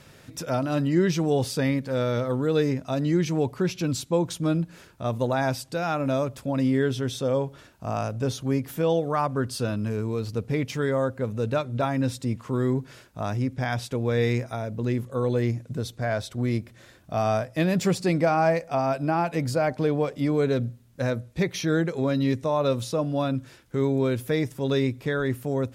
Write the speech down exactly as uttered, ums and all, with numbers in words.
An unusual saint, uh, a really unusual Christian spokesman of the last, I don't know, twenty years or so. Uh, this week, Phil Robertson, who was the patriarch of the Duck Dynasty crew, uh, he passed away, I believe, early this past week. Uh, an interesting guy, uh, not exactly what you would have have pictured when you thought of someone who would faithfully carry forth